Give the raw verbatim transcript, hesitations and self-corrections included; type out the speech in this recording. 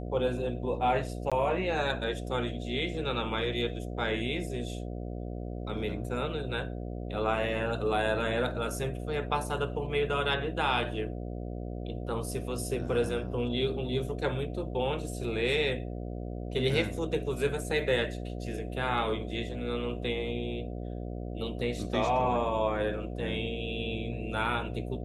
Por exemplo, a história, a história indígena na maioria dos países americanos, né? Ela é, ela era, ela, ela sempre foi repassada por meio da oralidade. Então, se você, por exemplo, um, li um livro que é muito bom de se ler, que ele Hum, refuta, inclusive, essa ideia de que dizem que ah, o indígena não tem, não tem não tem história. história, não tem nada, não tem cultura.